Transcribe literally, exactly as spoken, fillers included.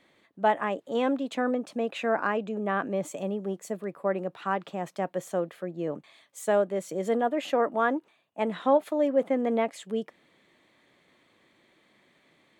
But I am determined to make sure I do not miss any weeks of recording a podcast episode for you. So this is another short one, and hopefully within the next week,